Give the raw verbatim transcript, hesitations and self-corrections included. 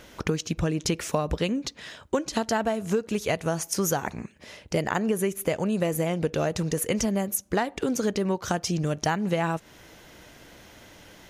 durch die Politik vorbringt und hat dabei wirklich etwas zu sagen. Denn angesichts der universellen Bedeutung des Internets bleibt unsere Demokratie nur dann wehrhaft,